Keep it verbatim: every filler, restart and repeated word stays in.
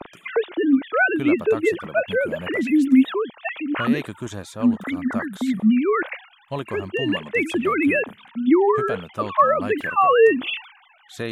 Kylläpä taksit olivat nykyään epäsiistiä. Vai eikö kyseessä ollutkaan taksi? Oliko hän pummannut itselleen kyydin, hypännyt autoon laikierkautta?